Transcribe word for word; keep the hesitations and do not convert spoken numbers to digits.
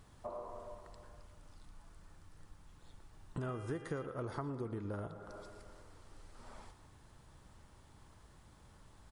Now dhikr, alhamdulillah,